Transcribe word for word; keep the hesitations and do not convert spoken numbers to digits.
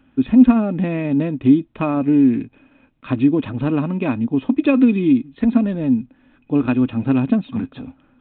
생산해낸 데이터를 가지고 장사를 하는 게 아니고 소비자들이 생산해낸 걸 가지고 장사를 하지 않습니까? 그렇죠.